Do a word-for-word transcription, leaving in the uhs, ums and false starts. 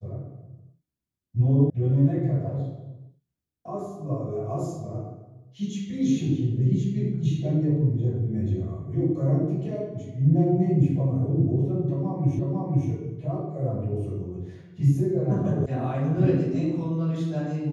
normal dönene kadar asla ve asla hiçbir şekilde hiçbir işlem yapılmayacak bir mecra abi. Yok garanti kağıtmış, bilmem neymiş falan. Oğlum borsanın tamamı düşüyor, tamamı düşüyor. Kağıt garanti olsa ne olur? Hisse garanti olsa. Ya aynen öyle dediğin konular işte hani